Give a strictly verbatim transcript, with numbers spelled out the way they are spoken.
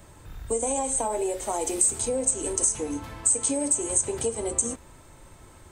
With A I thoroughly applied in security industry, security has been given a deep